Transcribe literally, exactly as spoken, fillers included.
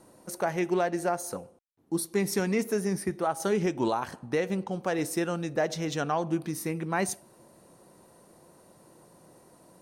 com a regularização. Os pensionistas em situação irregular devem comparecer à unidade regional do IPSENG mais